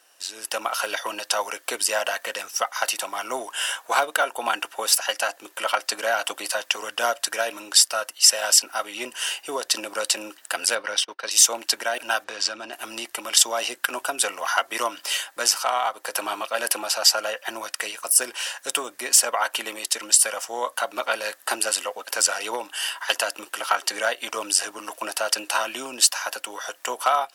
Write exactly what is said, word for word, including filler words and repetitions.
ዝተማእኸል ሕውነታዊ ርክብ ዝያዳ ከደንፍዕ ሓቲቶም ኣለዉ ወሃቢ ቃል ኮማንድ ፖስት ሓይልታት ምክልኻል ትግራይ አቶ ጌታቸው ረዳ ትግራይ መንግስታት ኢሳያስን አብይን ህይወት ንብረትን ከም ዘብረሱ ከሲሶም ትግራይ ናብ ዘመን እምኒ ክመልስዋ ይህቅኑ ከም ዘለዎ ሓቢሮም በዝኻ ኣብ ከተማ መቐለ ተመሳሳላይ ዕንወት ከይቅጽል እትውግ ሰብዓ ኪሎ ሜትር ምስተረፎ ካብ መቐለ ከም ዘዝለቁ ተዛሪቦም ሓይልታት ምክልኻል ትግራይ ኢዶም ዝህብሉ ኩነታት እንተሃልዩ ንስተሓተቱ ሕቶ ከ